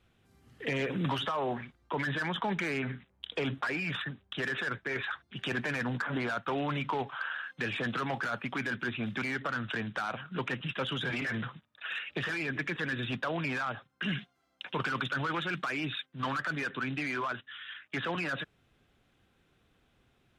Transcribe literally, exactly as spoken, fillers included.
Eh, Gustavo, comencemos con que el país quiere certeza y quiere tener un candidato único del Centro Democrático y del presidente Uribe para enfrentar lo que aquí está sucediendo. Es evidente que se necesita unidad, porque lo que está en juego es el país, no una candidatura individual. Y esa unidad se